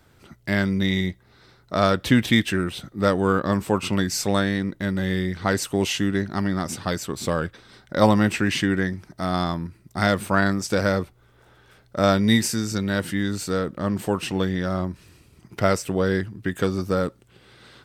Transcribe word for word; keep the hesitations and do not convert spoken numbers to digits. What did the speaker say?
and the uh, two teachers that were unfortunately slain in a high school shooting. I mean, not high school, sorry, elementary shooting. Um, I have friends that have uh, nieces and nephews that unfortunately um, passed away because of that